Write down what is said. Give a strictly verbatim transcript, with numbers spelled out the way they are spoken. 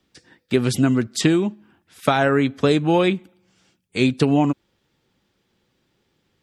Give us number two, Fiery Playboy, eight to one.